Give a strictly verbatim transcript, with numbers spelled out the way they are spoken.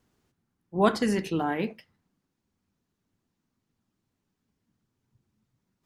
What is it like?